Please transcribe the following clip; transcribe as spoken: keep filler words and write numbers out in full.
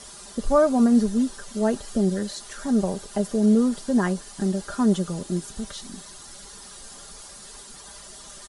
The poor woman's weak white fingers trembled as they moved the knife under conjugal inspection.